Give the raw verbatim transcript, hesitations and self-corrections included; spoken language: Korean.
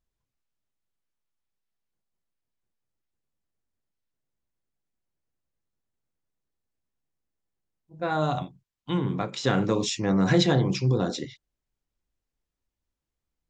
차가 음, 막히지 않는다고 치면은 한 시간이면 충분하지.